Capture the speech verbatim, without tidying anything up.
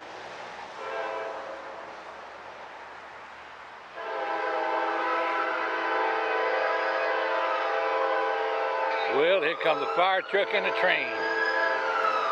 Well, here comes the fire truck and the train.